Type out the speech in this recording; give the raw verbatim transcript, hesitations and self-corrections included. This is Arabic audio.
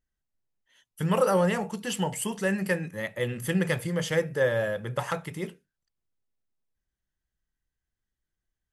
في المره الاولانيه ما كنتش مبسوط لان كان الفيلم كان فيه مشاهد آه، بتضحك كتير.